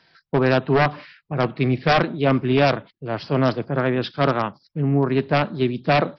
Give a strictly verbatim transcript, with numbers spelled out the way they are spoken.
Oberatúa para optimizar y ampliar las zonas de carga y descarga en Murrieta y evitar